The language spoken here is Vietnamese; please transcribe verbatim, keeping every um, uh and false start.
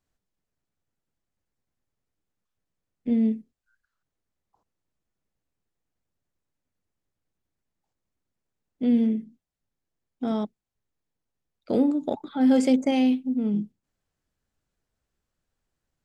Ừ. Ừ. Ờ, cũng cũng hơi hơi xe xe. Ừ.